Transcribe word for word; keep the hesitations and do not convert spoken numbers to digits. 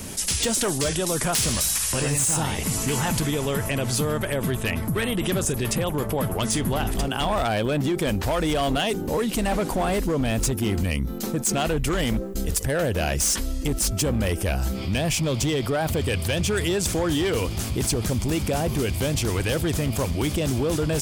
Just a regular customer, but inside, you'll have to be alert and observe everything, ready to give us a detailed report once you've left. On our island, you can party all night, or you can have a quiet, romantic evening. It's not a dream, it's paradise. It's Jamaica. National Geographic Adventure is for you. It's your complete guide to adventure with everything from weekend wilderness